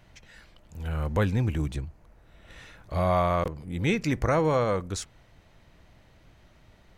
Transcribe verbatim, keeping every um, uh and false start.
больным людям. А имеет ли право государство